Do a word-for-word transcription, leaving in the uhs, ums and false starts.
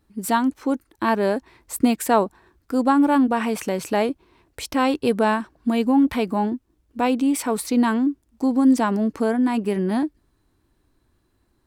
Junk food आरो स्नेक्साव गोबां रां बाहायस्लायस्लाय फिथाइ एबा मैगं थाइगं बायदि सावस्रिनां गुबुन जामुंफोर नागिरनो।